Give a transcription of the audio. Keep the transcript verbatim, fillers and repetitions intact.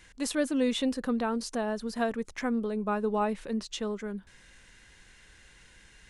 This resolution to come downstairs was heard with trembling by the wife and children.